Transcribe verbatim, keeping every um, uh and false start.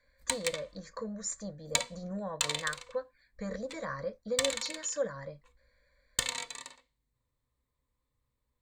Vertere il combustibile di nuovo in acqua per liberare l'energia solare.